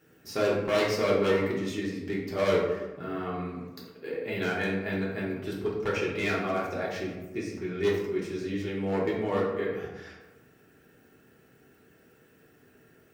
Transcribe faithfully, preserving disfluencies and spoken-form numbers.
say the brake side where he could just use his big toe, um, you know, and, and, and just put the pressure down, not have to actually physically lift, which is usually more a bit more.